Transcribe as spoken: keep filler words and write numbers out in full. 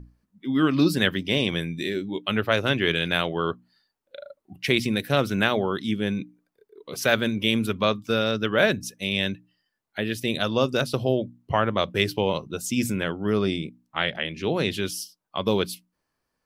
we were losing every game and it, under five hundred, and now we're uh, chasing the Cubs, and now we're even seven games above the the Reds. And I just think I love that's the whole part about baseball, the season that really I, I enjoy. Is just although it's